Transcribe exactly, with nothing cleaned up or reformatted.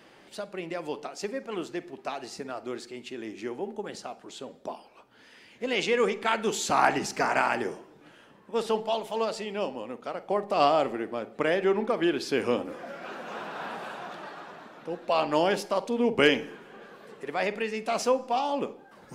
Precisa aprender a votar. Você vê pelos deputados e senadores que a gente elegeu. Vamos começar por São Paulo. Elegeram o Ricardo Salles, caralho. O São Paulo falou assim, não, mano, o cara corta a árvore, mas prédio eu nunca vi ele serrando. Então, para nós, está tudo bem. Ele vai representar São Paulo.